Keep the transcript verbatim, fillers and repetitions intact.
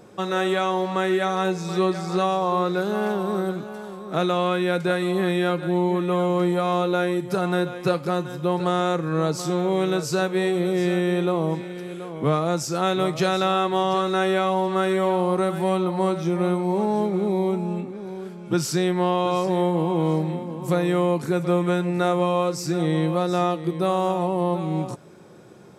يوم يعز الظالم على يديه يقول يا ليتني اتخذت مع الرسول سبيلا وأسألك الأمان يوم يعرف المجرمون بسيماهم فيؤخذ بالنواسي والأقدام.